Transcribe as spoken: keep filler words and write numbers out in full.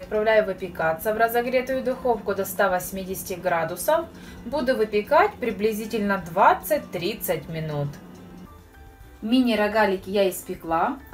Отправляю выпекаться в разогретую духовку до ста восьмидесяти градусов. Буду выпекать приблизительно двадцать-тридцать минут. Мини-рогалики я испекла.